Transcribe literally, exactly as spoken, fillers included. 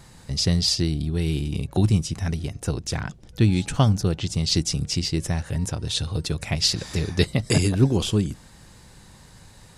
本身是一位古典吉他的演奏家，对于创作这件事情其实在很早的时候就开始了，对不对？诶，如果说以